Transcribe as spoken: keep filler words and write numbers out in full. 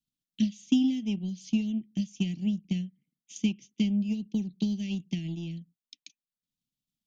Así la devoción hacia Rita se extendió por toda Italia.